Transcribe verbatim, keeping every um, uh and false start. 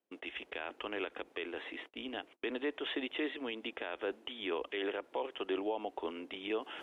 pontificato nella Cappella Sistina, Benedetto sedicesimo indicava Dio e il rapporto dell'uomo con Dio